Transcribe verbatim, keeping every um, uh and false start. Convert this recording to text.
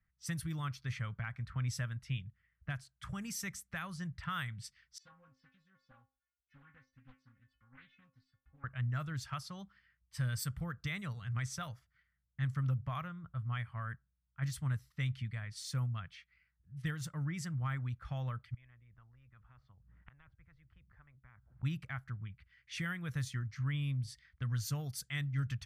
since we launched the show back in twenty seventeen. That's twenty-six thousand times someone such as yourself joined us to get some inspiration, to support another's hustle, to support Daniel and myself. And from the bottom of my heart, I just want to thank you guys so much. There's a reason why we call our community the League of Hustle, and that's because you keep coming back week after week, sharing with us your dreams, the results, and your determination